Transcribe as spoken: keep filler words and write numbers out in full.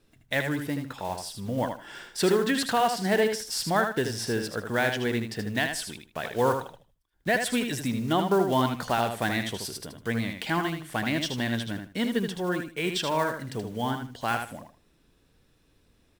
Everything costs more. So to reduce costs and headaches, smart businesses are graduating to NetSuite by Oracle. NetSuite is the number one cloud financial system, bringing accounting, financial management, inventory, H R into one platform.